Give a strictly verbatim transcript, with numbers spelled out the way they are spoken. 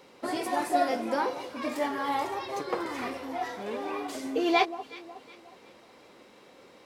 là-dedans. Et là